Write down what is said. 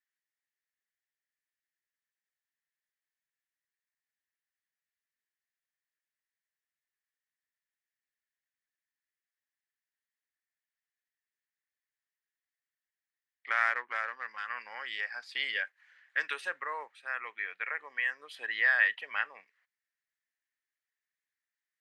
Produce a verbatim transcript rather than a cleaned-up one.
Claro, claro, mi hermano, no, y es así ya. Entonces, bro, o sea, lo que yo te recomiendo sería, eche mano,